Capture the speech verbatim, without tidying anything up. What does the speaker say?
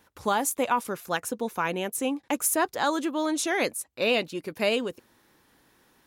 Plus, they offer flexible financing, accept eligible insurance, and you can pay with